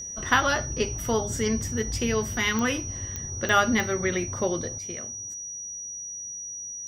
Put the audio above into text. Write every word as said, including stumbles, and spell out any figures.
The palette, it falls into the teal family, but I've never really called it teal.